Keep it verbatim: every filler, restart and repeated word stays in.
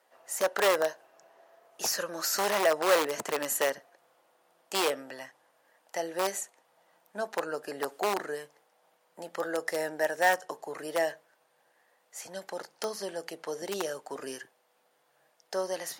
se aprueba y su hermosura la vuelve a estremecer. Tiembla, tal vez no por lo que le ocurre, ni por lo que en verdad ocurrirá, sino por todo lo que podría ocurrir, todas las